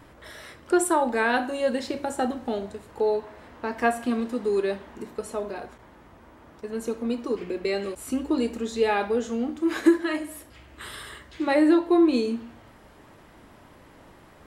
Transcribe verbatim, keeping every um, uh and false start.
Ficou salgado e eu deixei passar do ponto. Ficou com a casquinha muito dura e ficou salgado. Mesmo assim eu comi tudo, bebendo cinco litros de água junto, mas, mas eu comi.